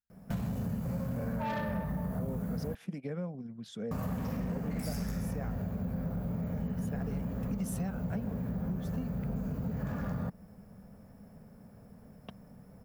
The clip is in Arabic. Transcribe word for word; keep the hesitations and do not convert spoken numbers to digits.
آه، هو الوظائف في الإجابة وال- والسؤال. هو بيقول لك لا، الساعة. الساعة ليه؟ أنت إيد الساعة، أيوه، بروستيك.